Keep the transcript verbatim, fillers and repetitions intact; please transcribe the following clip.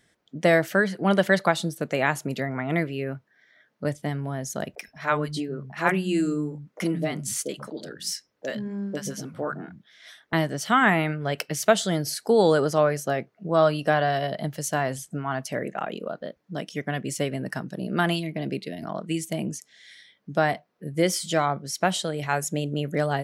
their first one of the first questions that they asked me during my interview with them was like, how would you, how do you convince stakeholders that mm. this is important? And at the time, like, especially in school, it was always like, well, you got to emphasize the monetary value of it. Like, you're going to be saving the company money. You're going to be doing all of these things. But this job especially has made me realize